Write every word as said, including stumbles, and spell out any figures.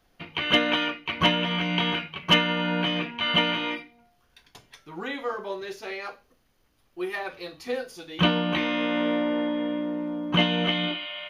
The reverb on this amp, we have intensity.